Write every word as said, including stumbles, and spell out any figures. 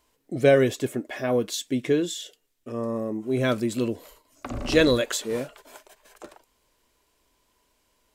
various different powered speakers. Um, we have these little Genelecs here.